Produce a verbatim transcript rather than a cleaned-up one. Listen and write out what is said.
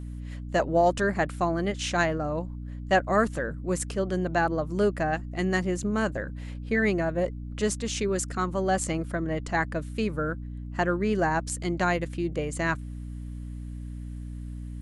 that Walter had fallen at Shiloh, that Arthur was killed in the Battle of Leucah, and that his mother, hearing of it just as she was convalescing from an attack of fever, had a relapse and died a few days after.